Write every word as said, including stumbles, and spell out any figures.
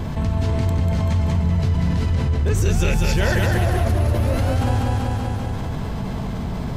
This is a journey.